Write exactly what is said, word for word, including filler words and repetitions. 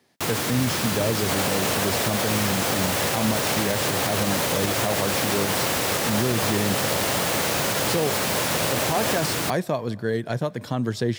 the things she does every day for this company and, and how much she actually has on her plate, how hard she works, and really get into it. So the podcast I thought was great. I thought the conversation